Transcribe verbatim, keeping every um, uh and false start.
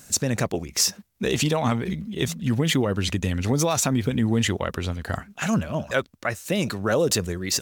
It's been a couple weeks. If you don't have, if your windshield wipers get damaged, when's the last time you put new windshield wipers on the car? I don't know. I think relatively recently.